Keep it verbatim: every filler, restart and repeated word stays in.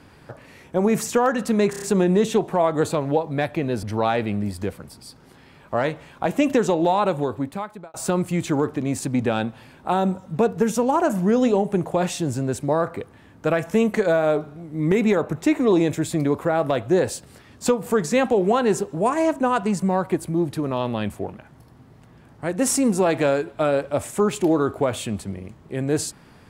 And we've started to make some initial progress on what mechanism is driving these differences. All right? I think there's a lot of work. We've talked about some future work that needs to be done, um, but there's a lot of really open questions in this market that I think uh, maybe are particularly interesting to a crowd like this. So, for example, one is, why have not these markets moved to an online format? Right? This seems like a, a, a first-order question to me in this